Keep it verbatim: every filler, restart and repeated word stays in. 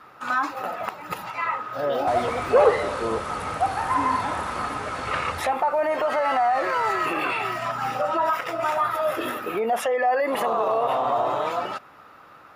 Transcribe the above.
Eh, ayun itu. Saan pa kunin po sa'yo, Nay? Malaki-malaki. Sige na sa ilalim, isang buo.